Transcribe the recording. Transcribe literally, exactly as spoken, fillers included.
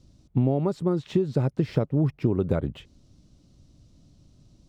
Moms منز چھِ زٕ ہتھ تہٕ شتوُہ چولہٕ درج۔